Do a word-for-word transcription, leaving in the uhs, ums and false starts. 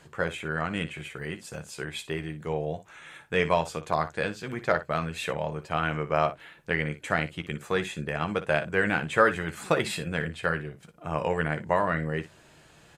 pressure on interest rates. That's their stated goal. They've also talked, as we talk about on this show all the time, about they're going to try and keep inflation down, but that they're not in charge of inflation. They're in charge of uh, overnight borrowing rates.